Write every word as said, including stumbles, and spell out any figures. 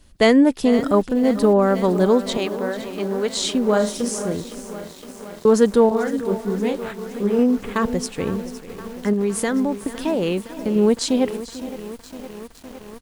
Then the king opened the door of a little chamber in which she was to sleep. It was adorned with rich green tapestry, and resembled the cave in which she had